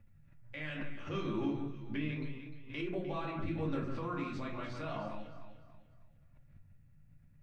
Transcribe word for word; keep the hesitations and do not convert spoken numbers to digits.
and who, being able-bodied people in their thirties like myself,